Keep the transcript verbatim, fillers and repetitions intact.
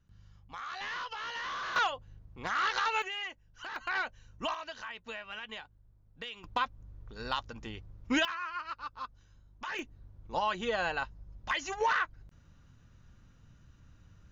มาแล้วมาแล้วงาครับทันทีรอตั้งไข่เปื่อยมาแล้วเนี่ยเด้งปั๊บรับทันทีไปรอเฮียอะไรล่ะไปสิวะ